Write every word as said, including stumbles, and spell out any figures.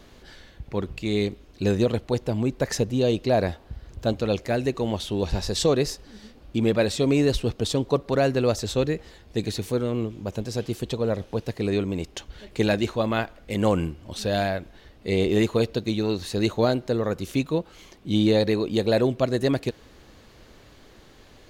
porque les dio respuestas muy taxativas y claras, tanto al alcalde como a sus asesores, y me pareció a mí de su expresión corporal de los asesores de que se fueron bastante satisfechos con las respuestas que le dio el ministro, que las dijo además en on, o sea, eh, le dijo esto que yo se dijo antes, lo ratifico, y, agregó, y aclaró un par de temas que